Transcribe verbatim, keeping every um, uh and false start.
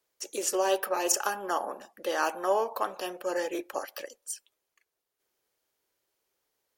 is likewise unknown; there are no contemporary portraits.